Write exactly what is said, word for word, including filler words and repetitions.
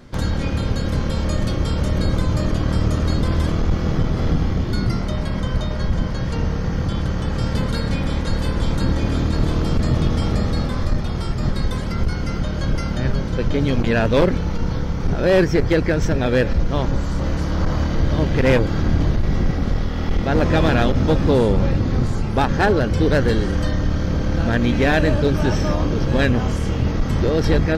Pequeño mirador, a ver si aquí alcanzan a ver. No, no creo. Va la cámara un poco baja a la altura del manillar, entonces pues bueno, yo si alcanzo